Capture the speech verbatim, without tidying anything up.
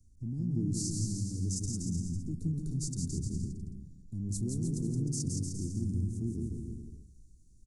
The mongoose had by this time become accustomed to him, and was well aware of himself behaving freely.